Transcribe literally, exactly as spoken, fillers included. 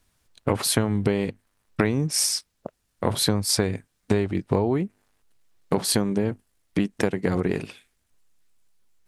Opción B, Prince. Opción C, David Bowie. Opción D, Peter Gabriel.